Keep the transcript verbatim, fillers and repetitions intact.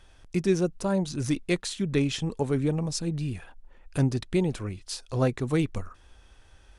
It is at times the exudation of a venomous idea, and it penetrates like a vapor.